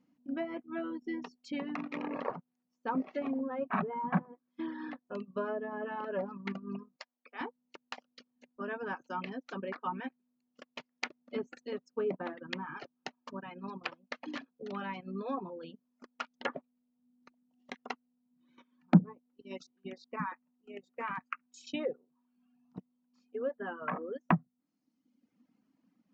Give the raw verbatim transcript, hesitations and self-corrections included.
red roses too, something like that. Ba-da-da-dum. Okay, whatever that song is, somebody comment. It's it's way better than that. What I normally, what I normally. All right, you you got you got two, two of those.